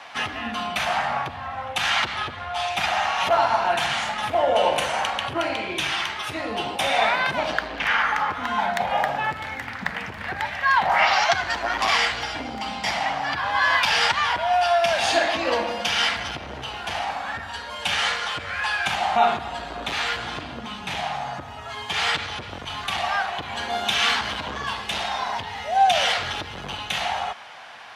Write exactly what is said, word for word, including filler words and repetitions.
Five, four, three, two, and one. Shaquille. Ha.